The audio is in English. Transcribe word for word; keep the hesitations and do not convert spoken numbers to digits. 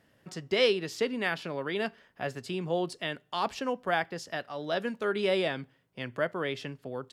today to City National Arena as the team holds an optional practice at eleven thirty a m in preparation for